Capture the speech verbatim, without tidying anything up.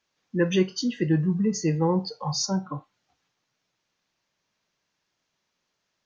L'objectif est de doubler ses ventes en cinq ans.